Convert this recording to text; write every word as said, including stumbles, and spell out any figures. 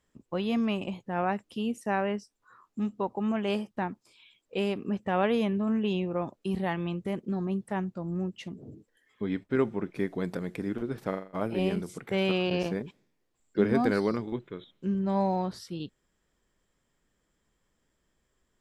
Óyeme, estaba aquí, sabes, un poco molesta. Eh, me estaba leyendo un libro y realmente no me encantó mucho. Oye, pero ¿por qué? Cuéntame, ¿qué libro te estabas leyendo? Porque hasta donde Este, sé, tú eres de no, tener s- buenos gustos. no, sí,